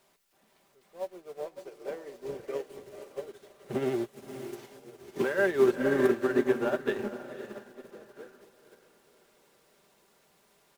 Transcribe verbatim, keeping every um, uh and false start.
Probably the ones that Larry moved out from the house. Larry was moving pretty good that day.